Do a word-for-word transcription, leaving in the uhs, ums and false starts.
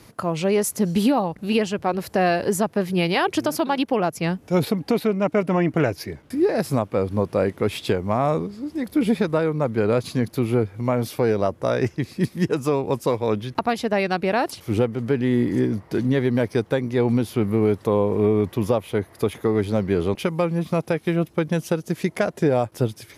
że jest bio. Wierzy pan w te zapewnienia, czy to są manipulacje? To są, to są na pewno manipulacje. Jest na pewno ta jakość ściema. Niektórzy się dają nabierać, niektórzy mają swoje lata i wiedzą, o co chodzi. A pan się daje nabierać? Żeby byli, nie wiem jakie tęgie umysły były, to tu zawsze ktoś kogoś nabierze. Trzeba mieć na to jakieś odpowiednie certyfikaty, a certyfikaty